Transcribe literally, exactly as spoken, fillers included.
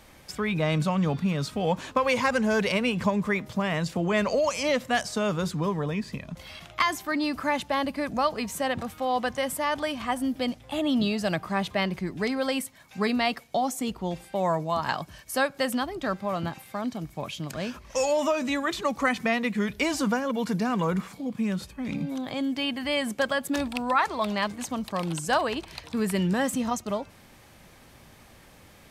three games on your P S four, but we haven't heard any concrete plans for when or if that service will release here. As for a new Crash Bandicoot, well, we've said it before, but there sadly hasn't been any news on a Crash Bandicoot re-release, remake or sequel for a while. So there's nothing to report on that front, unfortunately. Although the original Crash Bandicoot is available to download for P S three. Mm, indeed it is, but let's move right along now to this one from Zoe, who is in Mercy Hospital.